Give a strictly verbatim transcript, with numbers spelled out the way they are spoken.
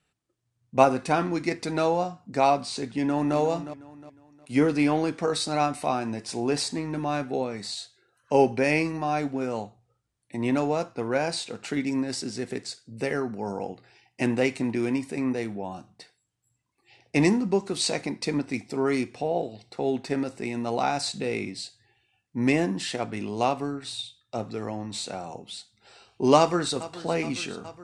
By the time we get to Noah, God said, you know, Noah, you're the only person that I find that's listening to my voice, obeying my will. And you know what? The rest are treating this as if it's their world and they can do anything they want. And in the book of Second Timothy three, Paul told Timothy, in the last days, men shall be lovers of their own selves, lovers of pleasure,